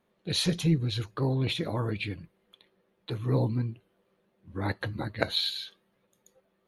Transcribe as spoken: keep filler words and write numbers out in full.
The city was of Gaulish origin, the Roman "Rhagmagus".